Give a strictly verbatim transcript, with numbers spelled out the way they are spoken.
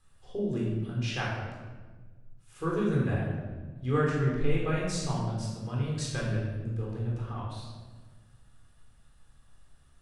wholly unshackled. Further than that, you are to repay by installments the money expended in the building of the house.